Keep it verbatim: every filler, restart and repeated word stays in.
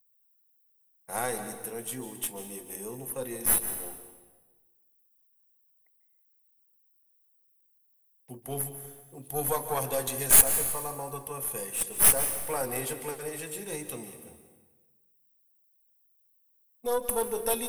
Ah, ele entrou de último, amigo. Eu não faria isso, não. O povo, o povo acordar de ressaca e falar mal da tua festa. Você planeja, planeja direito, amigo. Não, tu vai botar ali